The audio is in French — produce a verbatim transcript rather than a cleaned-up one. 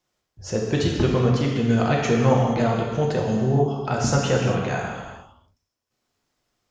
Cette petite locomotive demeure actuellement en gare de Pont-et-Rambourg à Saint-Pierre-du-Regard.